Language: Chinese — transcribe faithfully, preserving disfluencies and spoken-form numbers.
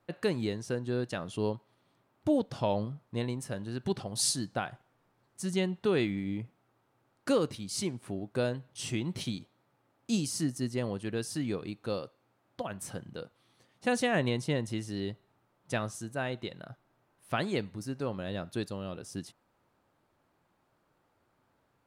更延伸就是讲说，不同年龄层就是不同世代之间对于个体幸福跟群体意识之间，我觉得是有一个断层的。像现在的年轻人，其实讲实在一点啊，繁衍不是对我们来讲最重要的事情。